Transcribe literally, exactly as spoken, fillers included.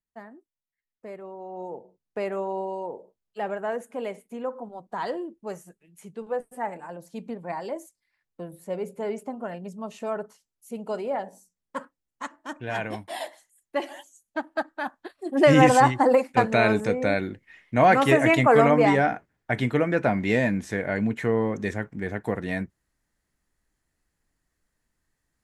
pero, pero la verdad es que el estilo como tal, pues si tú ves a, a los hippies reales, pues se viste, visten con el mismo short cinco días. Claro. De Sí, verdad, sí, Alejandro, total, sí. total. No, No aquí, sé si aquí en en Colombia. Colombia, aquí en Colombia también se- hay mucho de esa, de esa corriente.